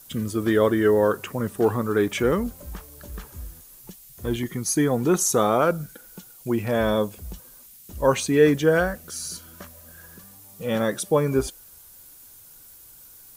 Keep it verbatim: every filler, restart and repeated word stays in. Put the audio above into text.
of the AudioArt twenty-four hundred H O. As you can see on this side, we have R C A jacks, and I explained this